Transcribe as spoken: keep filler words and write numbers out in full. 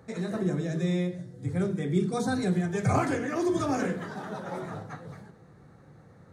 Ya está pillado, ya te dijeron de mil cosas y al final te... ¡Ah, que me cago en tu puta madre!